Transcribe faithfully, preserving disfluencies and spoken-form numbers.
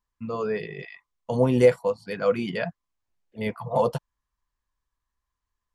de, o muy lejos de la orilla, eh, como